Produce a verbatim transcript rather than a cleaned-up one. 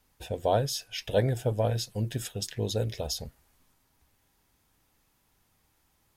Verweis, strenge Verweis und die fristlose Entlassung.